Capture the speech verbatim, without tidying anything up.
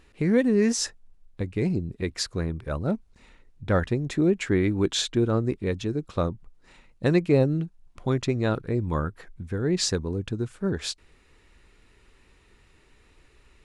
"Here it is!" again exclaimed Ella, darting to a tree which stood on the edge of the clump, and again pointing out a mark very similar to the first.